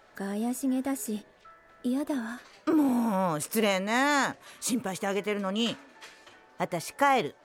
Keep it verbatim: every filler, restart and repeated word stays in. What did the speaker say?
怪しげだし嫌だわ。もう失礼ね。心配してあげてるのに。私帰る。